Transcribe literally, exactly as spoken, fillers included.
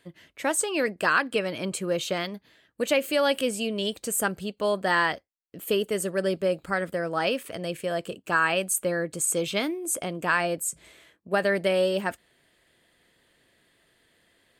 Trusting your God-given intuition, which I feel like is unique to some people, that faith is a really big part of their life and they feel like it guides their decisions and guides whether they have